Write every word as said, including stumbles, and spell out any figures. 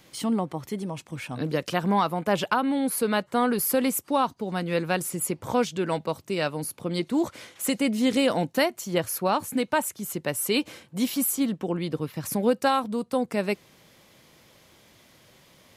de l'emporter dimanche prochain. Eh bien, clairement, avantage à Mons ce matin. Le seul espoir pour Manuel Valls et ses proches de l'emporter avant ce premier tour, c'était de virer en tête hier soir. Ce n'est pas ce qui s'est passé. Difficile pour lui de refaire son retard, d'autant qu'avec